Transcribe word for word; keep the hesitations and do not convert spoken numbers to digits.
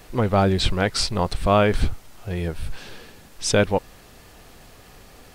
my values from x, zero to five. I have said what